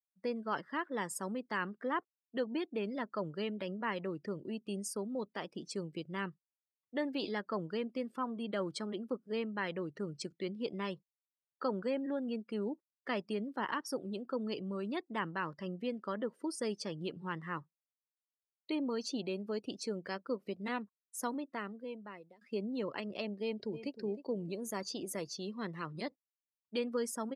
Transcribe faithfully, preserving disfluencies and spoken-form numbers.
tên gọi khác là sáu mươi tám Club, được biết đến là cổng game đánh bài đổi thưởng uy tín số một tại thị trường Việt Nam. Đơn vị là cổng game tiên phong đi đầu trong lĩnh vực game bài đổi thưởng trực tuyến hiện nay. Cổng game luôn nghiên cứu, cải tiến và áp dụng những công nghệ mới nhất đảm bảo thành viên có được phút giây trải nghiệm hoàn hảo. Tuy mới chỉ đến với thị trường cá cược Việt Nam, sáu mươi tám game bài đã khiến nhiều anh em game thủ thích thú cùng những giá trị giải trí hoàn hảo nhất. Đến với sáu mươi